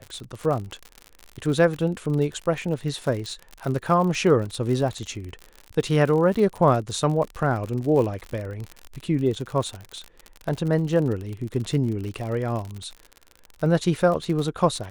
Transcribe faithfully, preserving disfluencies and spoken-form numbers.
at the front. It was evident from the expression of his face and the calm assurance of his attitude that he had already acquired the somewhat proud and warlike bearing peculiar to Cossacks, and to men generally who continually carry arms, and that he felt he was a Cossack